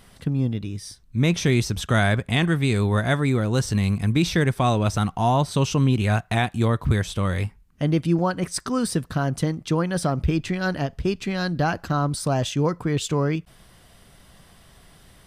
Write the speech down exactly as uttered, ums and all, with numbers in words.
communities. Make sure you subscribe and review wherever you are listening, and be sure to follow us on all social media at Your Queer Story. And if you want exclusive content, join us on Patreon at patreon.com slash yourqueerstory.